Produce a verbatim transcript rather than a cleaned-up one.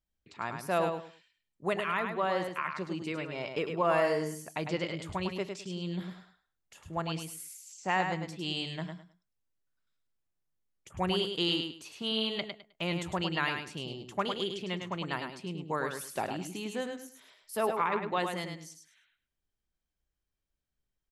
time. So when I was actively doing it, it was, I did it in twenty fifteen, twenty seventeen, twenty eighteen, and twenty nineteen. twenty eighteen and twenty nineteen were study seasons. So I wasn't